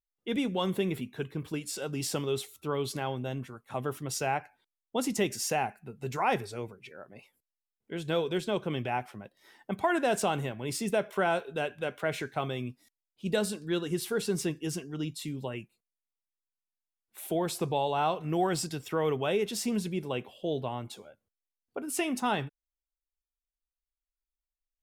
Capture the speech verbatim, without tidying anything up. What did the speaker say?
it'd be one thing if he could complete at least some of those throws now and then to recover from a sack. Once he takes a sack, the, the drive is over, Jeremy. There's no there's no coming back from it. And part of that's on him. When he sees that pre- that that pressure coming, he doesn't really, his first instinct isn't really to like force the ball out, nor is it to throw it away. It just seems to be to like hold on to it. But at the same time,